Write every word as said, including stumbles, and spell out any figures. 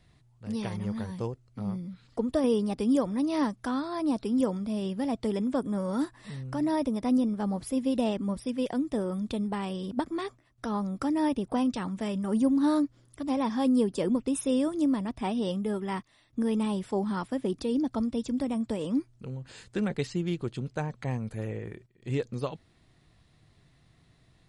Đấy, dạ, càng nhiều càng rồi. Tốt. Đó. Ừ. Cũng tùy nhà tuyển dụng đó nha. Có nhà tuyển dụng thì với lại tùy lĩnh vực nữa. Ừ. Có nơi thì người ta nhìn vào một xê vê đẹp, một xê vê ấn tượng, trình bày bắt mắt. Còn có nơi thì quan trọng về nội dung hơn. Có thể là hơi nhiều chữ một tí xíu, nhưng mà nó thể hiện được là người này phù hợp với vị trí mà công ty chúng tôi đang tuyển. Đúng không? Tức là cái xê vê của chúng ta càng thể hiện rõ